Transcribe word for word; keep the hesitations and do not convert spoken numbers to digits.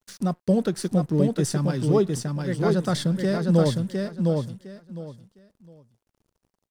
na ponta que você comprou I P C A mais oito, I P C A mais oito, já está achando que é nove.